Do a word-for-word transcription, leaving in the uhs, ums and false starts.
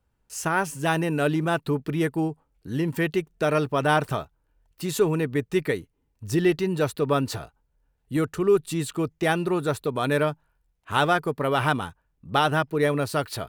सास जाने नलीमा थुप्रिएको लिम्फेटिक तरल पदार्थ चिसो हुनेबित्तिकै जिलेटिन जस्तो बन्छ, यो ठुलो चिजको त्यान्द्रो जस्तो बनेर हावाको प्रवाहमा बाधा पुऱ्याउन सक्छ।